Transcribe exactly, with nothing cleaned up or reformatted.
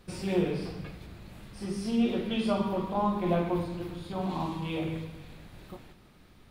Ceci est plus important que la construction entière.